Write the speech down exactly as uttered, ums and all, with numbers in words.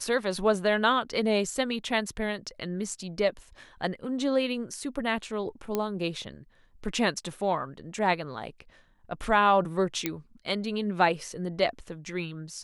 surface was there not, in a semi-transparent and misty depth, an undulating supernatural prolongation, perchance deformed and dragon-like, a proud virtue, ending in vice in the depth of dreams?